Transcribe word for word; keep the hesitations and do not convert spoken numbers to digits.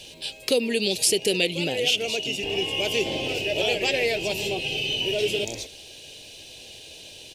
comme le montre cet homme à l'image.